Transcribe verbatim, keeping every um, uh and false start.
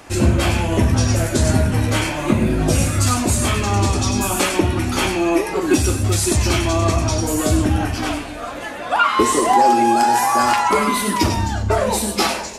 It's a really not a stop.